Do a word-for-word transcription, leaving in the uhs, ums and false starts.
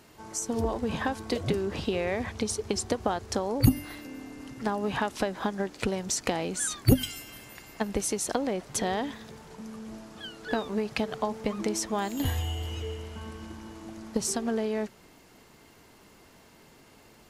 So what we have to do here, this is the battle. Now we have five hundred claims, guys. And this is a letter. But we can open this one. The summon layer.